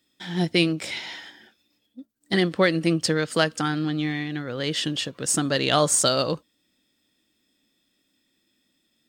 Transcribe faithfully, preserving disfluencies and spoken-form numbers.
I think an important thing to reflect on when you're in a relationship with somebody also